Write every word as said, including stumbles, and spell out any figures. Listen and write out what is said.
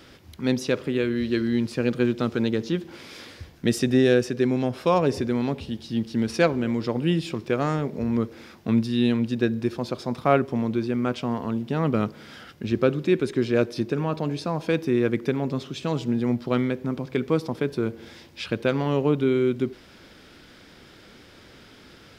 même si après il y a eu, il y a eu une série de résultats un peu négatifs. Mais c'est des, c'est des moments forts et c'est des moments qui, qui, qui me servent, même aujourd'hui, sur le terrain. On me, on me dit, on me dit d'être défenseur central pour mon deuxième match en, en Ligue un. Ben, j'ai pas douté parce que j'ai, j'ai tellement attendu ça, en fait, et avec tellement d'insouciance. Je me dis, on pourrait me mettre n'importe quel poste. En fait, je serais tellement heureux de... de